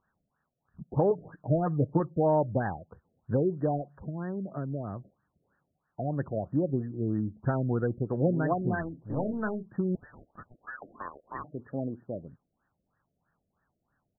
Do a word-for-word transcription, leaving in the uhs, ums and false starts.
Colts have the football back. They've got time enough on the clock. You have the, the time where they took a one nineteen. one nineteen to twenty-seven.